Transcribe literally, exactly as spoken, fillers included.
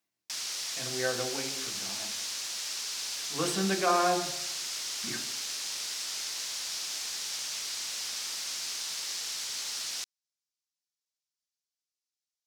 And we are to wait for God. Listen to God.